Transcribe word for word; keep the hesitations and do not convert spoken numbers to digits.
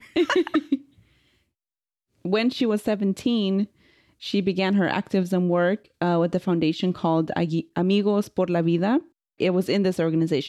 When she was seventeen, she began her activism work uh, with the foundation called Amigos por la Vida. It was in this organization